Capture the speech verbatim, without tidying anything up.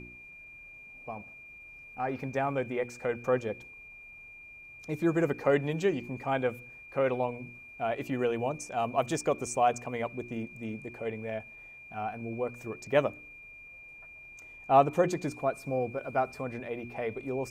bump. Uh, you can download the Xcode project. If you're a bit of a code ninja, you can kind of code along uh, if you really want. Um, I've just got the slides coming up with the, the, the coding there, uh, and we'll work through it together. Uh, the project is quite small, but about two hundred eighty K, but you'll also